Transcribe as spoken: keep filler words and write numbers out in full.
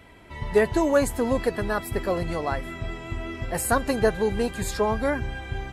There are two ways to look at an obstacle in your life. As something that will make you stronger,